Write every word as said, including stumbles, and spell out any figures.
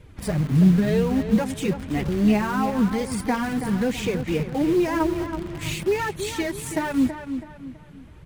Był dowcipny, miał dystans do siebie, umiał śmiać się sam